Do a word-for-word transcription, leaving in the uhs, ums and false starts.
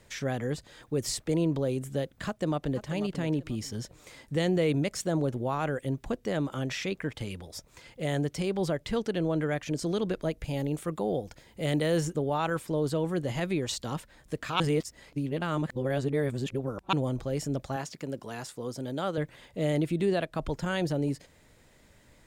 shredders with spinning blades that cut them up into cut tiny, up tiny into pieces. Then they mix them with water and put them on shaker tables. And the tables are tilted in one direction. It's a little bit like panning for gold. And as the water flows over the heavier stuff, the composites, the whereas the derivatives were in one place and the plastic and the glass flows in another. And if you do that a couple times on these